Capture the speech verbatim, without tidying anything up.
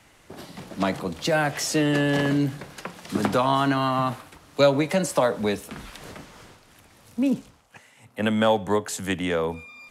Michael Jackson, Madonna. Well, we can start with me. In a Mel Brooks video,